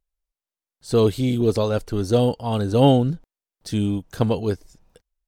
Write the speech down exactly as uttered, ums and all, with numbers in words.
So he was all left to his own on his own to come up with